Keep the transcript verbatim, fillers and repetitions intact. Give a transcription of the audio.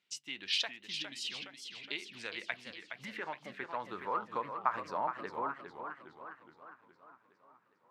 de chaque type de mission et vous avez activé différentes compétences de vol, comme par exemple les vols, les vols, les vols.